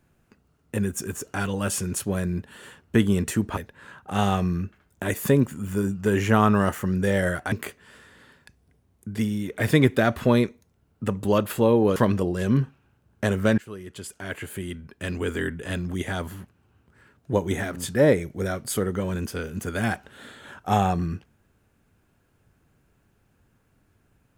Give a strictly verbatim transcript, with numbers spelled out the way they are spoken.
in its its adolescence when Biggie and Tupac. Um, I think the the genre from there, I think the I think at that point the blood flow was from the limb, and eventually it just atrophied and withered, and we have what we have today without sort of going into into that. Um,